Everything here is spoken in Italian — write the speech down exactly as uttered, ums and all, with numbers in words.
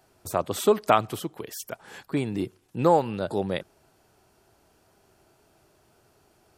basato soltanto su questa, quindi non come